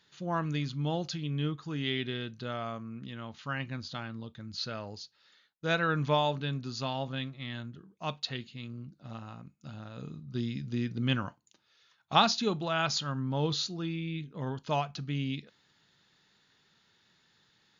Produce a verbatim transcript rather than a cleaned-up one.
form these multinucleated, um, you know, Frankenstein-looking cells that are involved in dissolving and uptaking uh, uh, the, the, the mineral. Osteoblasts are mostly or thought to be